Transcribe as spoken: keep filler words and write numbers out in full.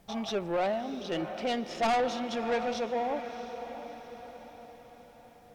thousands of rams and ten thousands of rivers of oil?